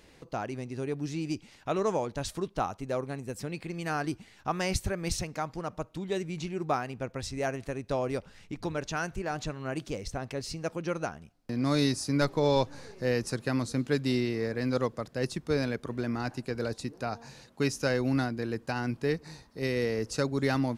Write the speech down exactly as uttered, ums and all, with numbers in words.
I venditori abusivi, a loro volta sfruttati da organizzazioni criminali. A Mestre è messa in campo una pattuglia di vigili urbani per presidiare il territorio. I commercianti lanciano una richiesta anche al sindaco Giordani. Noi il sindaco eh, cerchiamo sempre di renderlo partecipe nelle problematiche della città. Questa è una delle tante e ci auguriamo